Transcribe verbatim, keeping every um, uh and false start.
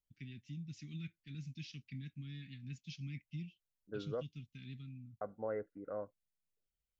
كرياتين، بس يقول لك لازم تشرب كميات ميه، يعني لازم تشرب ميه كتير عشان بالظبط. خاطر تقريبا. حب ميه كتير اه.